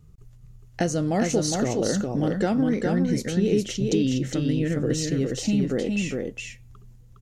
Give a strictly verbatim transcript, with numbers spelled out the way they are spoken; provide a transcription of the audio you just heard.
As a Marshall, As a Marshall scholar, scholar, Montgomery, Montgomery earned his P H D from the University, from the University of Cambridge. Of Cambridge.